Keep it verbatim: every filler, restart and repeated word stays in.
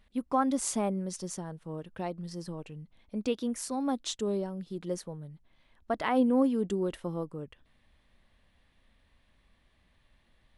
"You condescend, Mister Sanford," cried Missus Horton, "in taking so much to a young heedless woman. But I know you do it for her good."